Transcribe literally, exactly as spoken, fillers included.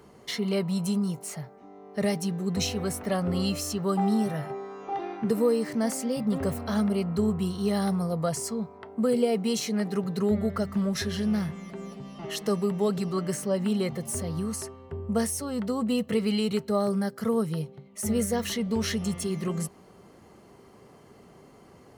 решили объединиться ради будущего страны и всего мира. Двое их наследников, Амрит Дуби и Амала Басу, были обещаны друг другу как муж и жена. Чтобы боги благословили этот союз, Басу и Дуби провели ритуал на крови, связавший души детей друг с другом.